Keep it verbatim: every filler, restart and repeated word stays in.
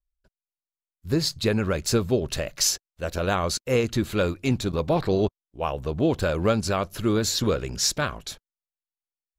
This generates a vortex that allows air to flow into the bottle while the water runs out through a swirling spout.